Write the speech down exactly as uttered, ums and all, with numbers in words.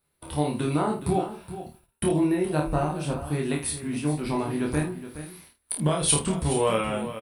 trente-deux mains pour tourner la page après l'exclusion de Jean-Marie Le Pen ? Bah, surtout pour... Euh...